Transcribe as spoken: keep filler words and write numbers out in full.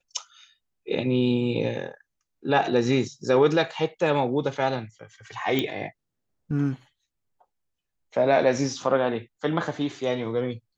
يعني آه، لا لذيذ، زود لك حته موجوده فعلا في في الحقيقه يعني. امم فلا لذيذ، اتفرج عليه، فيلم خفيف يعني وجميل.